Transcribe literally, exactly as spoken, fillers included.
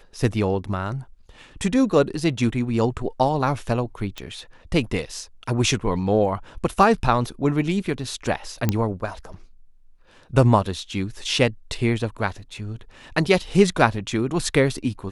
said the old man. "To do good is a duty we owe to all our fellow creatures. Take this. I wish it were more, but five pounds will relieve your distress, and you are welcome." The modest youth shed tears of gratitude, and yet his gratitude was scarce equal